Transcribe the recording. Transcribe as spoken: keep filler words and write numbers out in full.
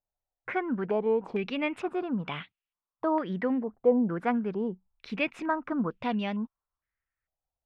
큰 무대를 즐기는 체질입니다. 또 이동국 등 노장들이 기대치만큼 못하면